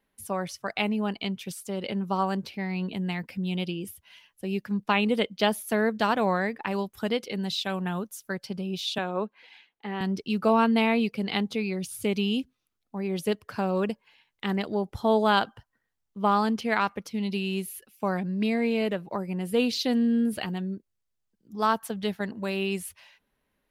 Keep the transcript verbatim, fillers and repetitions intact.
resource for anyone interested in volunteering in their communities. So you can find it at just serve dot org. I will put it in the show notes for today's show. And you go on there, you can enter your city or your zip code, and it will pull up volunteer opportunities for a myriad of organizations and a, lots of different ways